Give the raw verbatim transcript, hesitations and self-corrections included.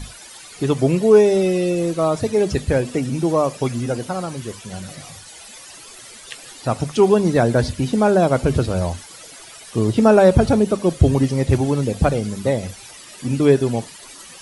그래서 몽고회가 세계를 제패할 때 인도가 거의 유일하게 살아남은 지역 중에 하나예요. 자, 북쪽은 이제 알다시피 히말라야가 펼쳐져요. 그 히말라야 팔천 미터급 봉우리 중에 대부분은 네팔에 있는데 인도에도 뭐